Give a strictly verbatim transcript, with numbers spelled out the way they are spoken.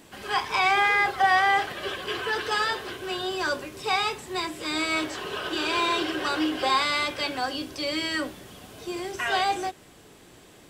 Forever, you broke up with me over text message. Yeah, you want me back, I know you do. You said my